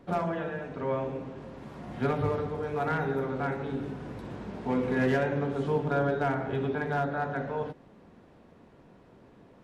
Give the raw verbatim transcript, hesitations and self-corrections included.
Estaba allá adentro, yo no se lo recomiendo a nadie de los que están aquí, porque allá adentro se sufre de verdad y tú tienes que adaptarte a cosas.